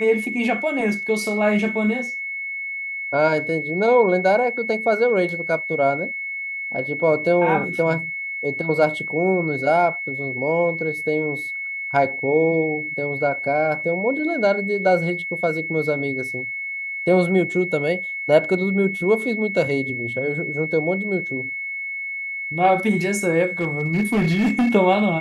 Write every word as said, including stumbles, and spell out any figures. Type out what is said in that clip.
ele fica em japonês, porque o celular é em japonês. Ah, entendi. Não, o lendário é que eu tenho que fazer o raid pra capturar, né? Aí, tipo, ó, eu Ah, tenho, tenho, ar- eu tenho uns Articunos, Aptos, uns Moltres, tem uns Raikou, tem uns Dakar, tem um monte de lendário de- das raids que eu fazia com meus amigos, assim. Tem uns Mewtwo também. Na época dos Mewtwo eu fiz muita raid, bicho. Aí eu ju- juntei um monte de Mewtwo. não, eu perdi essa época, mano. Me fudi, tomar no